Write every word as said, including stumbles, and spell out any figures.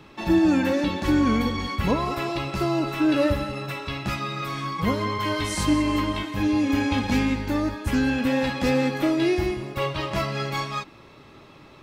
くれくれもっとくれ私のいい人連れてこい